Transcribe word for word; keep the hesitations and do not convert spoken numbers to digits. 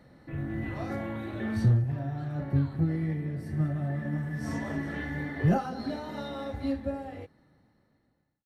So happy Christmas. I love you, babe.